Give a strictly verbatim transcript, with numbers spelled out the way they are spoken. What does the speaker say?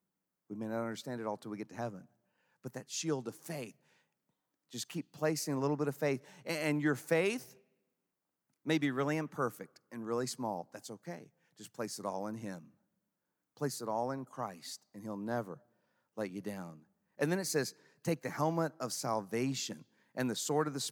We may not understand it all till we get to heaven. But that shield of faith, just keep placing a little bit of faith. And your faith may be really imperfect and really small. That's okay. Just place it all in him. Place it all in Christ, and he'll never let you down. And then it says, take the helmet of salvation and the sword of the Spirit.